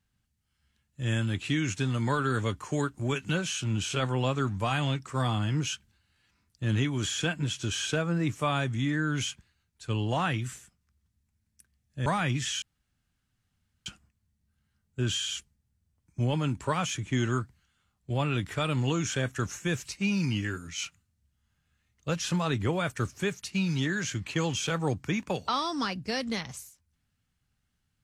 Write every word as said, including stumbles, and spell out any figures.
and accused in the murder of a court witness and several other violent crimes. And he was sentenced to seventy-five years to life. And Rice, this woman prosecutor, wanted to cut him loose after fifteen years. Let somebody go after fifteen years who killed several people. Oh, my goodness.